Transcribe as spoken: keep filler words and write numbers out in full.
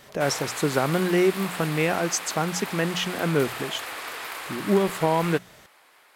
Da ist das Zusammenleben von mehr als zwanzig Menschen ermöglicht. Die Urform